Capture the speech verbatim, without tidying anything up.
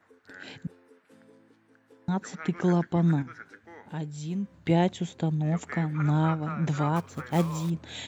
двенадцать клапана. один пять установка нава двадцать один.